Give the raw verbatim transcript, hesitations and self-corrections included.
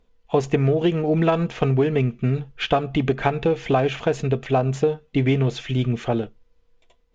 Aus dem moorigen Umland von Wilmington stammt die bekannte fleischfressende Pflanze, die Venusfliegenfalle.